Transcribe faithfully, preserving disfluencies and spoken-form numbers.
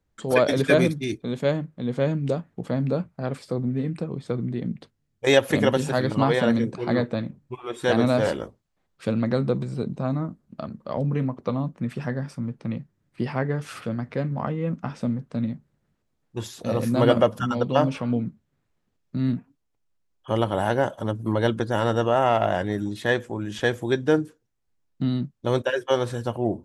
هو اللي فكرة فاهم بيتي. اللي فاهم اللي فاهم ده وفاهم ده هيعرف يستخدم دي امتى ويستخدم دي امتى. هي يعني فكرة مفيش بس في حاجة اسمها العربية، أحسن لكن من حاجة كله تانية. كله يعني ثابت أنا في فعلا. في المجال ده بالذات بتاعنا عمري ما اقتنعت إن في حاجة أحسن من التانية، في حاجة في مكان معين أحسن من التانية. بص أنا آه، في المجال إنما بقى بتاعنا ده الموضوع بقى، مش عمومي. امم. هقول لك على حاجة. أنا في المجال بتاعنا ده بقى يعني اللي شايفه واللي شايفه جدا، امم. لو أنت عايز بقى نصيحة أخوك،